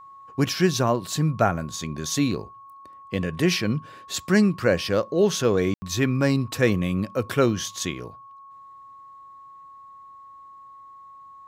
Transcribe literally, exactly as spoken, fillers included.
which results in balancing the seal. In addition, spring pressure also aids in maintaining a closed seal.